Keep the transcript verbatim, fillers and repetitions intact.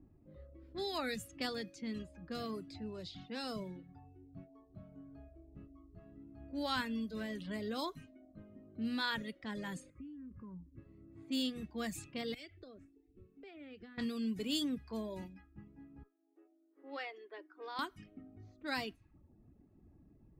Four skeletons go to a show. Cuando el reloj marca las cinco, cinco esqueletos pegan un brinco. When the clock strikes